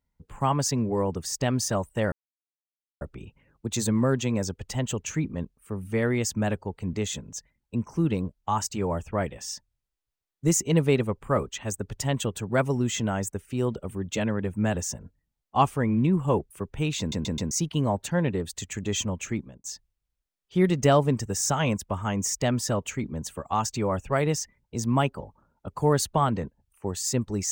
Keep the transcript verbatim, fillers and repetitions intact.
the promising world of stem cell therapy, which is emerging as a potential treatment for various medical conditions, including osteoarthritis. This innovative approach has the potential to revolutionize the field of regenerative medicine, offering new hope for patients seeking alternatives to traditional treatments. Here to delve into the science behind stem cell treatments for osteoarthritis is Michael, a correspondent for Simply